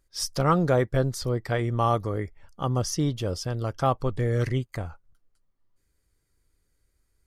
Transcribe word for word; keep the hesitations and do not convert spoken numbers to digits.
Strangaj pensoj kaj imagoj amasiĝas en la kapo de Erika.